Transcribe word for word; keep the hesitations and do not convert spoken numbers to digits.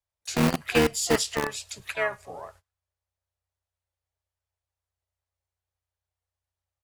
two kid sisters to care for.